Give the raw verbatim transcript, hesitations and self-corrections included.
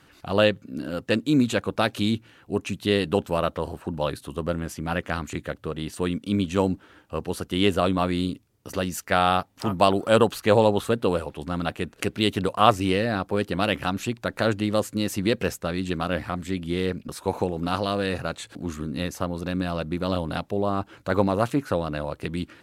Ale ten imidž ako taký určite dotvára toho futbalistu. Zoberme si Mareka Hamšíka, ktorý svojím imidžom v podstate je zaujímavý z hľadiska futbalu európskeho alebo svetového. To znamená, keď, keď prídete do Ázie a poviete Marek Hamšík, tak každý vlastne si vie predstaviť, že Marek Hamšík je s chocholom na hlave, hráč už nie samozrejme, ale bývalého Neapola, tak ho má zafixovaného. A keby